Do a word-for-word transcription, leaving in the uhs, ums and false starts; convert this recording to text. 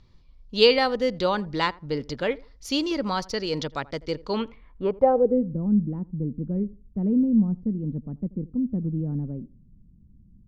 ஏழாவது Don black பெல்ட்டுகள் senior master என்ற பட்டத்திற்கும், எட்டாவது டான் பிளாக் பெல்ட்டுகள் தலைமை மாஸ்டர் என்ற பட்டத்திற்கும் தகுதியானவை.